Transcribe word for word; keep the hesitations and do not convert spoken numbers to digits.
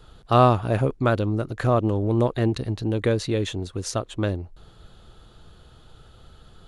Ah, I hope, madam, that the cardinal will not enter into negotiations with such men.